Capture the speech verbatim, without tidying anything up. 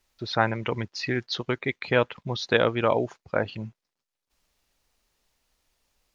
Zu seinem Domizil zurückgekehrt, musste er wieder aufbrechen.